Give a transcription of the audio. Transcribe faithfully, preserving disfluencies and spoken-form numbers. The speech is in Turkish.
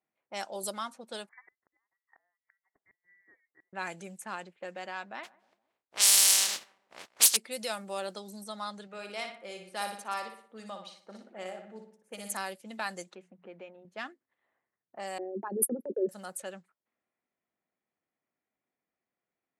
Eee, o zaman fotoğrafı verdiğim tarifle beraber. Teşekkür ediyorum bu arada. Uzun zamandır böyle, eee, güzel bir tarif duymamıştım. Eee, bu senin tarifini ben de kesinlikle deneyeceğim. Eee, ben de sana fotoğrafını atarım.